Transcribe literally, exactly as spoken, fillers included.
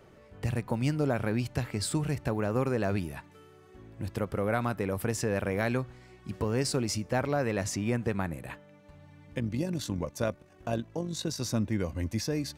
te recomiendo la revista Jesús Restaurador de la Vida. Nuestro programa te lo ofrece de regalo y podés solicitarla de la siguiente manera. Envíanos un WhatsApp al once sesenta y dos veintiséis